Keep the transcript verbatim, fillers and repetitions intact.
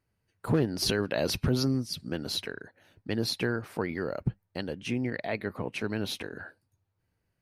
Quinn served as Prisons Minister, Minister for Europe, and a Junior Agriculture Minister.